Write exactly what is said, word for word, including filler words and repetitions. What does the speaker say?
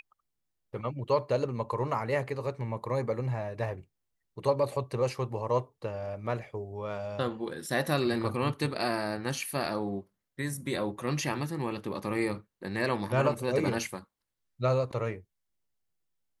تمام، وتقعد تقلب المكرونه عليها كده لغايه ما المكرونه يبقى لونها ذهبي. وتقعد بقى تحط بقى شويه بهارات، آه، ملح و- آه، طب ساعتها المكرونة وكمون. بتبقى ناشفة أو كريسبي أو كرانشي عامة، ولا بتبقى طرية؟ لأن هي لو لا محمرة لا المفروض تبقى طريه. ناشفة. لا لا طريه.